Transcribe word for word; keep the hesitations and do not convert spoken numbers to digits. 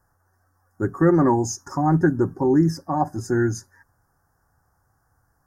The criminals taunted the police officers